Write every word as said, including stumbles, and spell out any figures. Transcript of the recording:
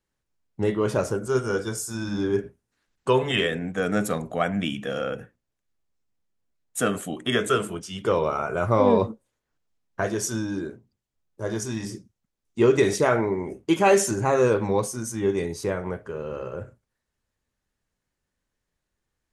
美国小城镇的就是公园的那种管理的政府一个政府机构啊，然嗯后它就是它就是有点像一开始它的模式是有点像那个